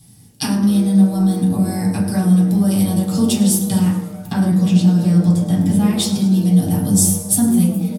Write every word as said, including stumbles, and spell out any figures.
a man and a woman or a girl and a boy in other cultures that other cultures have available to them, because I actually didn't even know that was something.